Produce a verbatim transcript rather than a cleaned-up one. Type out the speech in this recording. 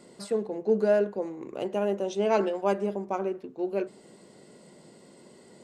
comme Google, comme internet en général, mais on va dire on parlait de Google